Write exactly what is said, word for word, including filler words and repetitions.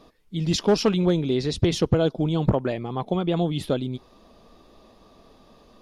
Il discorso lingua inglese spesso per alcuni è un problema, ma come abbiamo visto all'inizio